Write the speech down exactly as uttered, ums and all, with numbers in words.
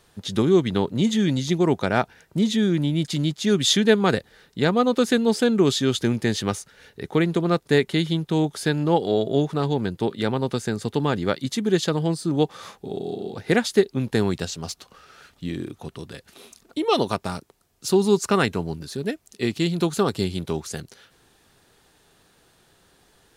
日土曜日のにじゅうにじ頃からにじゅうににち日曜日終電まで山手線の線路を使用して運転します。これに伴って京浜東北線の大船方面と山手線外回りは一部列車の本数を減らして運転をいたしますということで、今の方想像つかないと思うんですよね。京浜東北線は京浜東北線、